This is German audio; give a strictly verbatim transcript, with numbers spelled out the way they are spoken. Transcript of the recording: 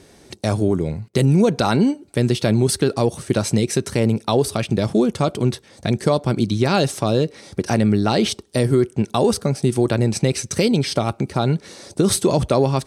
Erholung. Denn nur dann, wenn sich dein Muskel auch für das nächste Training ausreichend erholt hat und dein Körper im Idealfall mit einem leicht erhöhten Ausgangsniveau dann ins nächste Training starten kann, wirst du auch dauerhaft